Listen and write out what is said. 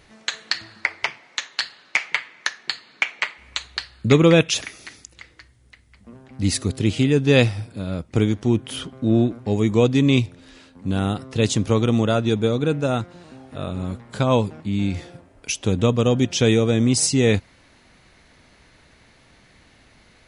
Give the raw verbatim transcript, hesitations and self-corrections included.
Dobro večer. Disko tri hiljade, prvi put u ovoj godini na trećem programu Radio Beograda. Kao i što je dobar običaj ove emisije,